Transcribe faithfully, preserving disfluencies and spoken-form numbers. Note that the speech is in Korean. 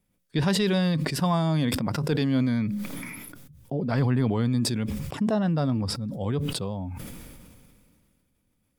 사실은 그 상황에 이렇게 맞닥뜨리면은 어, 나의 권리가 뭐였는지를 판단한다는 것은 어렵죠.